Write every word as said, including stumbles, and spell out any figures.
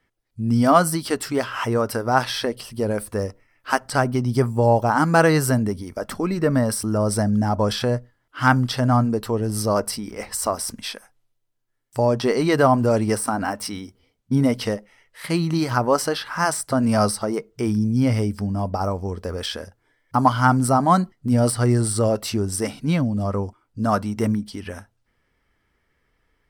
نیازی که توی حیات وحش شکل گرفته، حتی اگه دیگه واقعاً برای زندگی و تولید مثل لازم نباشه، همچنان به طور ذاتی احساس میشه. فاجعه دامداری صنعتی اینه که خیلی حواسش هست تا نیازهای عینی حیوونا برآورده بشه، اما همزمان نیازهای ذاتی و ذهنی اونا رو نادیده میگیره.